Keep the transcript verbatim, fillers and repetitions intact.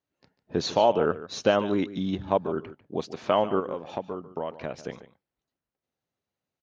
His father, Stanley E. Hubbard, was the founder of Hubbard Broadcasting.